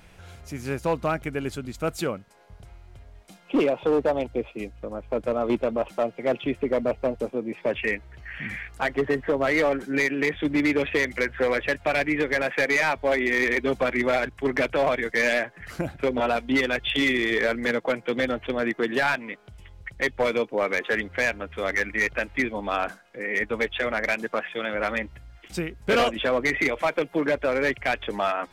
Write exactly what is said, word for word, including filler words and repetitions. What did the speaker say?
si sei tolto anche delle soddisfazioni. Sì, assolutamente sì, insomma è stata una vita abbastanza calcistica, abbastanza soddisfacente, mm. anche se insomma io le, le suddivido sempre, insomma c'è il paradiso che è la Serie A, poi e dopo arriva il purgatorio che è insomma la B e la C, almeno quantomeno insomma di quegli anni, e poi dopo vabbè c'è l'inferno insomma che è il dilettantismo, ma eh, dove c'è una grande passione veramente. Sì, però... però diciamo che sì, ho fatto il purgatorio del calcio, ma